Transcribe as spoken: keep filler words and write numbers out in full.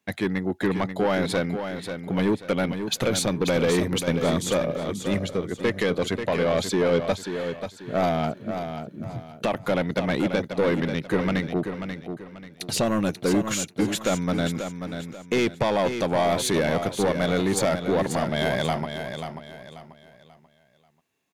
Mäkin niin kuin, kyllä mä koen sen, kun mä juttelen stressantuneiden ihmisten kanssa, ihmiset, jotka tekee tosi paljon asioita, ää, ää, tarkkailen mitä mä itse toimin, niin kyllä mä niin kuin, sanon, että yksi, yksi tämmönen ei palauttava asia, joka tuo meille lisää kuormaa meidän elämään.